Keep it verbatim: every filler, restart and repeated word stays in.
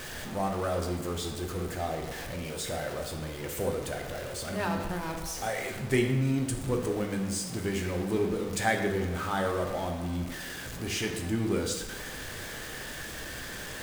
Ronda Rousey versus Dakota Kai and Io Sky at WrestleMania for the tag titles. I yeah, mean, perhaps. I, they need to put the women's division a little bit, tag division higher up on the, the shit to do list.